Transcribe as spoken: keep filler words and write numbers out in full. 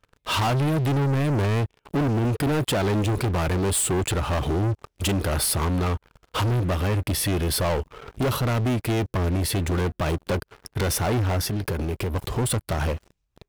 हालिया दिनों में मैं उन मुमकिन चैलेंजों के बारे में सोच रहा हूं जिनका सामना हमें बगैर किसी रिसाव या खराबी के पानी से जुड़े पाइप तक रसाई हासिल करने के वक्त हो सकता है।